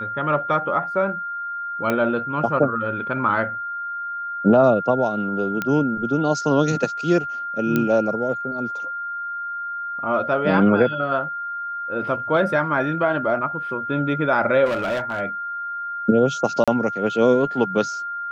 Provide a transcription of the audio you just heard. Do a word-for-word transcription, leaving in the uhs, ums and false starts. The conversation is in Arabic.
الكاميرا بتاعته احسن ولا ال احسن. اتناشر اللي كان معاك؟ لا طبعا، بدون بدون اصلا وجه تفكير، ال مم. ال اربعة وعشرين الترا. اه طب يا يعني عم، من غير. آه، طب كويس يا عم، عايزين بقى نبقى ناخد صورتين دي كده على الرايق ولا اي حاجه. يا باشا تحت امرك يا باشا، اطلب بس.